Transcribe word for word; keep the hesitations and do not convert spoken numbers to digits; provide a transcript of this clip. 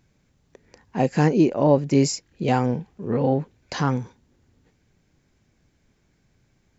I can't eat all of this Yang Rou Tang